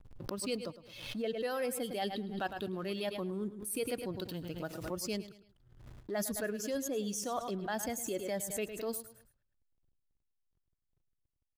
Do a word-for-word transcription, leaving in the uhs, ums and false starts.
por ciento. Y el peor es el de alto impacto en Morelia con un siete punto treinta y cuatro por ciento. La supervisión se hizo en base a siete aspectos